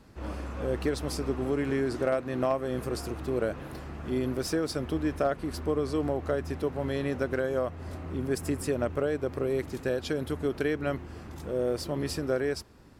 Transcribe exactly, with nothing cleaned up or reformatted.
kjer smo se dogovorili o izgradnji nove infrastrukture. In vesel sem tudi takih sporazumov, kajti to pomeni, da grejo investicije naprej, da projekti tečejo in tukaj v Trebnjem smo, mislim, da res